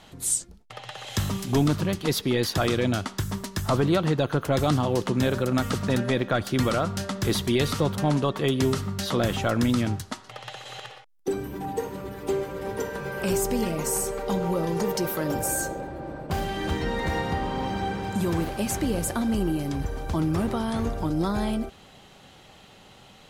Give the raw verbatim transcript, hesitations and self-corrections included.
Գունգտրեք S B S հայերենը։ Հավելյալ հետաքրքրական հաղորդումներ կգրնակ գտնել վերկայքին վրա S B S dot com dot A U slash Armenian S B S, a world of difference. You're with S B S Armenian on mobile, online